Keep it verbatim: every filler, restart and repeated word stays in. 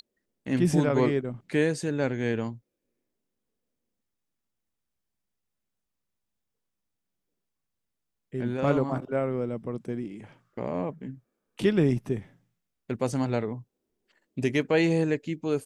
¿Qué En es el fútbol, larguero? ¿qué es el larguero? El El lado palo más más... largo de la portería. Papi, ¿Qué le diste? el pase más largo. ¿De qué país es el equipo de